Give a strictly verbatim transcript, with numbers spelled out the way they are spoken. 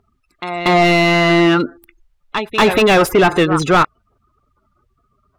Um, I think I think I was still after this drop.